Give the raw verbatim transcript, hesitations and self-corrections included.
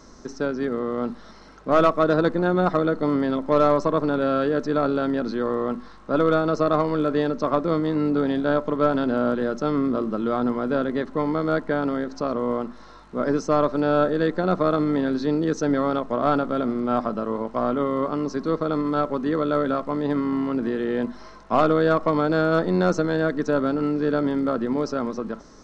يستهزئون ولقد أهلكنا ما حولكم من القرى وصرفنا الآيات لعلهم يرجعون فلولا نصرهم الذين اتخذوا من دون الله قربانا آلهة بل ضلوا عنهم وذلك إفكهم وما كانوا يفترون وإذ صرفنا إليك نفرا من الجن يستمعون القرآن فلما حضروه قالوا أنصتوا فلما قضي ولوا إلى قومهم منذرين قالوا يا قومنا إنا سمعنا كتابا أنزل من بعد موسى مصدقا